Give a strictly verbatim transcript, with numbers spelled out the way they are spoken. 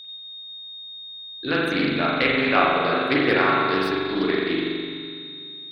L'azienda è guidata dal veterano del settore E